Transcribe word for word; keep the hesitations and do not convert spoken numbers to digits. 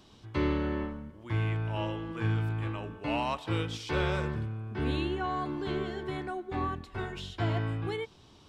We all live in a watershed. We all live in a watershed. When it